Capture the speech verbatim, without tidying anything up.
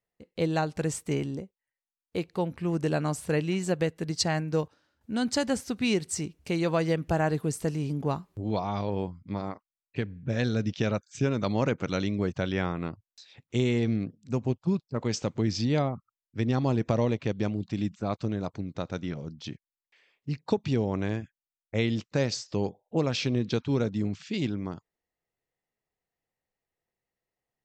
e l'altre stelle. E conclude la nostra Elizabeth dicendo: non c'è da stupirsi che io voglia imparare questa lingua. Wow, ma che bella dichiarazione d'amore per la lingua italiana. E dopo tutta questa poesia, veniamo alle parole che abbiamo utilizzato nella puntata di oggi. Il copione è il testo o la sceneggiatura di un film,